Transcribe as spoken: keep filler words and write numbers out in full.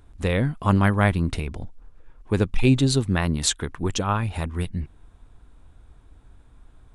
there on my writing table were the pages of manuscript which I had written.